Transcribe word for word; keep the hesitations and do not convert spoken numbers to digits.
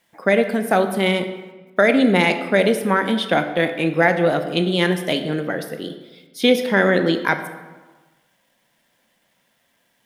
credit consultant, Freddie Mac Credit Smart instructor, and graduate of Indiana State University. She is currently op-